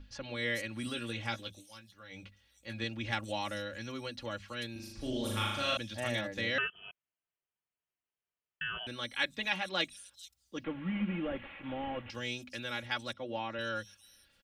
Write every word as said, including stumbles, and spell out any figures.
somewhere, and we literally had like one drink, and then we had water, and then we went to our friend's pool and hot tub and just hung out there. And like I think I had like like a really like small drink, and then I'd have like a water.